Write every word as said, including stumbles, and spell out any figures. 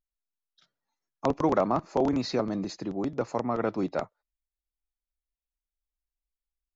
El programa fou inicialment distribuït de forma gratuïta.